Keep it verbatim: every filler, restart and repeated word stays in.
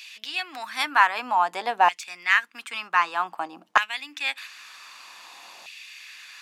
ویژگی مهم برای معادل وجه نقد میتونیم بیان کنیم. اول اینکه